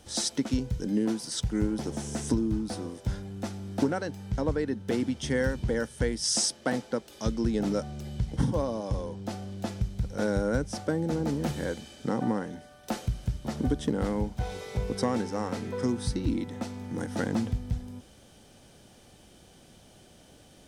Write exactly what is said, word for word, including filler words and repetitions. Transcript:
sticky, the news, the screws, the flues of... We're not an elevated baby chair, bare-faced, spanked up, ugly in the... Whoa. Uh, that's banging around in your head, not mine. But you know, what's on is on. Proceed, my friend.